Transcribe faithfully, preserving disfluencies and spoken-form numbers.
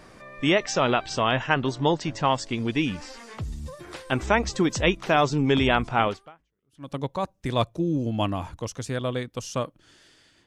The Xilapsire handles multitasking with ease. And thanks to its eight thousand milliamp hours battery. Sanotaanko kattila kuumana, koska siellä oli tuossa